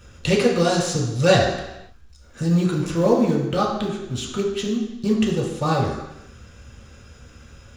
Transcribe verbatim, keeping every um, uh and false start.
Take a glass of that, and you can throw your doctor's prescription into the fire.